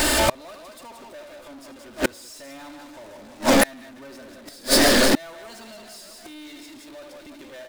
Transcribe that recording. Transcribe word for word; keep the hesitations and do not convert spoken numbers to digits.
I'd like to talk about the concept of the sound column and resonance. Now, resonance is, if you like to think about